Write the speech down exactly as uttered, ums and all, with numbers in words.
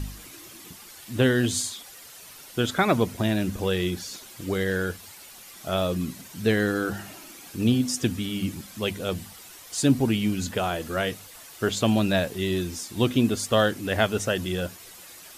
there's there's kind of a plan in place where um, there needs to be like a simple to use guide, right? For someone that is looking to start, they have this idea.